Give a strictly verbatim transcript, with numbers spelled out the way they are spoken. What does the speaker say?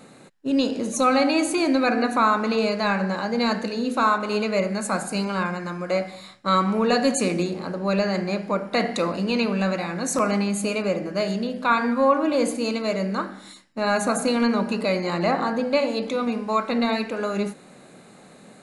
ഇനി സൊളനേസി എന്ന് പറയുന്ന ഫാമിലി ഏതാണെന്ന് അതിനകത്തിൽ ഈ ഫാമിലിയിൽ വരുന്ന സസ്യങ്ങളാണ് നമ്മുടെ മുളക് ചെടി, അതുപോലെ തന്നെ പൊട്ടറ്റോ, ഇങ്ങനെയുള്ളവരാണ് സൊളനേസിയയിൽ വരുന്നത്. ഇനി കൺവോൾവുലേസിയയിൽ വരുന്ന സസ്യങ്ങൾ നോക്കിക്കഴിഞ്ഞാൽ അതിൻ്റെ ഏറ്റവും ഇമ്പോർട്ടൻ്റ് ആയിട്ടുള്ള ഒരു